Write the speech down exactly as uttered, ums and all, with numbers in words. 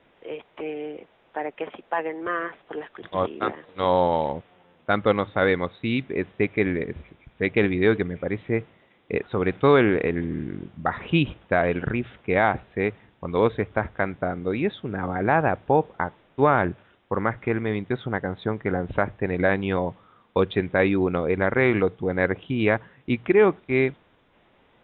este, para que así paguen más por la exclusividad. No, tanto no, tanto no sabemos. Sí, sé que el, sé que el video que me parece, eh, sobre todo el, el bajista, el riff que hace cuando vos estás cantando, y es una balada pop actual, por más que él me mintió, es una canción que lanzaste en el año ochenta y uno, el arreglo, tu energía, y creo que